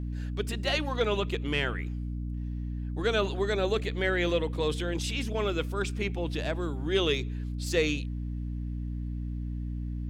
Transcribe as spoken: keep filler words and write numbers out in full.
But today we're going to look at Mary. We're going to we're going to look at Mary a little closer, and she's one of the first people to ever really say